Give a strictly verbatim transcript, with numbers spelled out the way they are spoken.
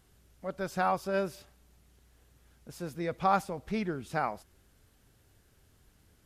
what this house is? This is the Apostle Peter's house.